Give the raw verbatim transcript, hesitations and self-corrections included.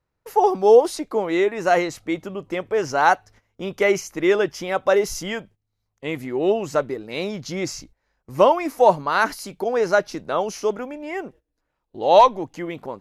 Informou-se com eles a respeito do tempo exato em que a estrela tinha aparecido. Enviou-os a Belém e disse: vão informar-se com exatidão sobre o menino. Logo que o encontrarem,